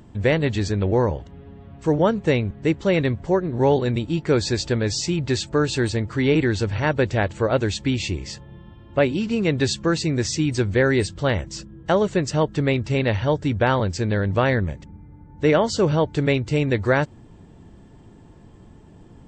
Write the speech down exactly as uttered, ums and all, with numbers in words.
advantages in the world. For one thing, they play an important role in the ecosystem as seed dispersers and creators of habitat for other species. By eating and dispersing the seeds of various plants, elephants help to maintain a healthy balance in their environment. They also help to maintain the grass